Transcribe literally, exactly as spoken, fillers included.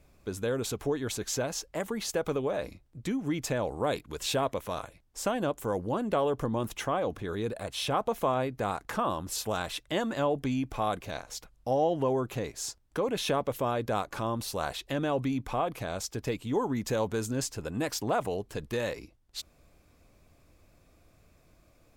is there to support your success every step of the way. Do retail right with Shopify. Sign up for a one dollar per month trial period at shopify.com slash MLB podcast, all lowercase. Go to shopify.com slash MLB podcast to take your retail business to the next level today.